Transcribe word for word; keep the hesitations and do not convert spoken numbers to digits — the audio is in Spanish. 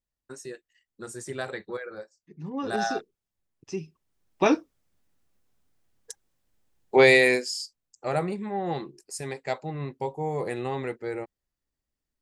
infancia. No sé si la recuerdas. No, La, eso, sí. ¿Cuál? pues ahora mismo se me escapa un poco el nombre, pero